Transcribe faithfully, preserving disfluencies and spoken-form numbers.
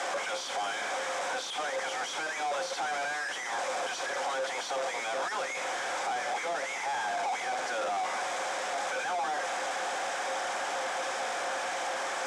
just fine. This is fine because we're spending all this time and energy just implementing something that really I, we already had, but we have to, um, but now we're